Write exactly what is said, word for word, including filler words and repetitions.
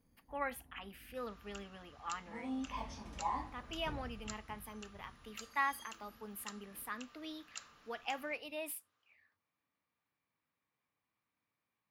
Of course, I feel really really honored. Tapi yang mau didengarkan sambil beraktivitas ataupun sambil santuy, whatever it is,